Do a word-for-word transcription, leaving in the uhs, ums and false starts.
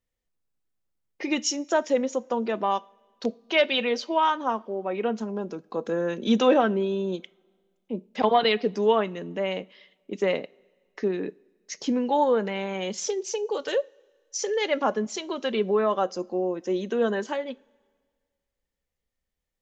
그게 진짜 재밌었던 게 막 도깨비를 소환하고 막 이런 장면도 있거든. 이도현이 병원에 이렇게 누워 있는데 이제 그 김고은의 신 친구들? 신내림 받은 친구들이 모여가지고 이제 이도현을 살리